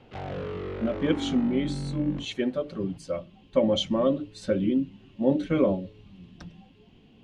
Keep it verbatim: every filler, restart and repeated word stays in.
Na pierwszym miejscu Święta Trójca, Tomasz Mann, Céline, Montrelan.